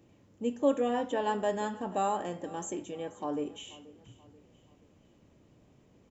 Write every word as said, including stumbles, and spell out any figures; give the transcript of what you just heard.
Nicoll Drive Jalan Benaan Kapal and Temasek Junior College